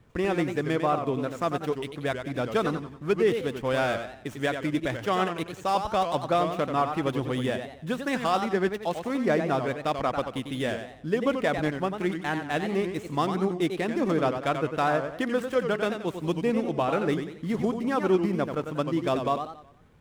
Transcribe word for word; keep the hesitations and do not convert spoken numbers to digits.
ਆਪਣਿਆਂ ਲਈ ਜ਼ਿੰਮੇਵਾਰ ਦੋ ਨਰਸਾਂ ਵਿੱਚੋਂ ਇੱਕ ਵਿਅਕਤੀ ਦਾ ਜਨਮ ਵਿਦੇਸ਼ ਵਿੱਚ ਹੋਇਆ ਹੈ। ਇਸ ਵਿਅਕਤੀ ਦੀ ਪਹਿਚਾਣ ਇੱਕ ਸਾਬਕਾ ਅਫਗਾਨ ਸ਼ਰਨਾਰਥੀ ਵਜੋਂ ਹੋਈ ਹੈ, ਜਿਸ ਨੇ ਹਾਲ ਹੀ ਦੇ ਵਿੱਚ ਆਸਟ੍ਰੇਲੀਆਈ ਨਾਗਰਿਕਤਾ ਪ੍ਰਾਪਤ ਕੀਤੀ ਹੈ। ਲੇਬਰ ਕੈਬਨਿਟ ਮੰਤਰੀ ਐਨ ਐਲੀ ਨੇ ਇਸ ਮੰਗ ਨੂੰ ਇਹ ਕਹਿੰਦੇ ਹੋਏ ਰੱਦ ਕਰ ਦਿੱਤਾ ਹੈ ਕਿ ਮਿਸਟਰ ਡਟਨ ਉਸ ਮੁੱਦੇ ਨੂੰ ਉਭਾਰਨ ਲਈ ਯਹੂਦੀਆਂ ਵਿਰੋਧੀ ਨਫ਼ਰਤ ਸੰਬੰਧੀ ਗੱਲਬਾਤ